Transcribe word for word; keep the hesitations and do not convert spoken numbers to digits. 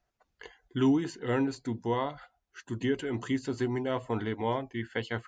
Louis Ernest Dubois studierte im Priesterseminar von Le Mans die Fächer